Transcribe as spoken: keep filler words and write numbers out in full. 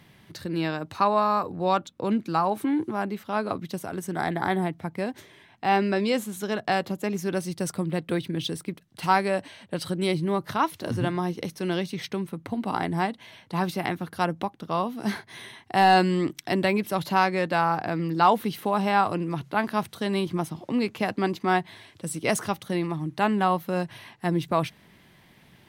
trainiere. Power, Watt und Laufen war die Frage, ob ich das alles in eine Einheit packe. Ähm, bei mir ist es äh, tatsächlich so, dass ich das komplett durchmische. Es gibt Tage, da trainiere ich nur Kraft, also mhm. da mache ich echt so eine richtig stumpfe Pumpereinheit. Da habe ich ja einfach gerade Bock drauf. ähm, und dann gibt es auch Tage, da ähm, laufe ich vorher und mache dann Krafttraining. Ich mache es auch umgekehrt manchmal, dass ich erst Krafttraining mache und dann laufe. Ähm, ich baue